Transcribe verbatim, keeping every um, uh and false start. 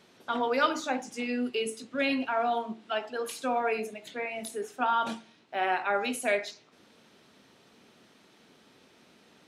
And what we always try to do is to bring our own like little stories and experiences from uh, our research